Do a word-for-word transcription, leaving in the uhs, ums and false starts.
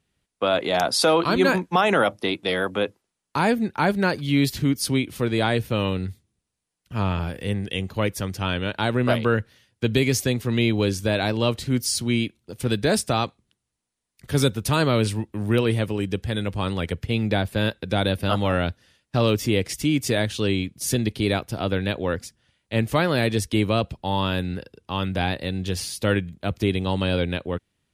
But yeah, so you, not, minor update there, but I've I've not used Hootsuite for the iPhone uh, in in quite some time. I remember right. the biggest thing for me was that I loved Hootsuite for the desktop because at the time I was r- really heavily dependent upon like a ping dot f m uh-huh. or a hello T X T to actually syndicate out to other networks. And finally, I just gave up on on that and just started updating all my other networks.